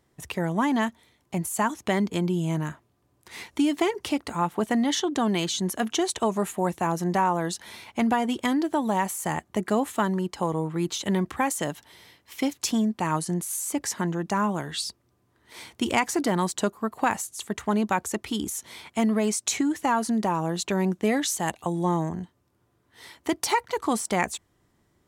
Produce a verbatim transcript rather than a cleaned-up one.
North Carolina, and South Bend, Indiana. The event kicked off with initial donations of just over four thousand dollars, and by the end of the last set, the GoFundMe total reached an impressive fifteen thousand six hundred dollars. The Accidentals took requests for twenty bucks apiece and raised two thousand dollars during their set alone. The technical stats